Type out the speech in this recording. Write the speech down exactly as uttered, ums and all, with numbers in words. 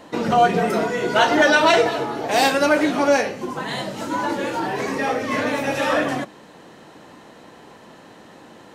রাজি রাজা ভাই হ্যাঁ রাজা ভাই ডিম খাবে